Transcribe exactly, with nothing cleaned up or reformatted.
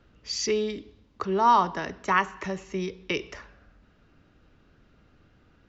She could just see it.